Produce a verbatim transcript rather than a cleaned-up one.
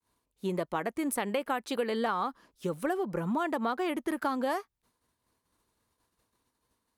இந்த படத்தின் சண்டை காட்சிகள் எல்லாம் எவ்வளவு பிரம்மாண்டமாக எடுத்திருக்காங்க!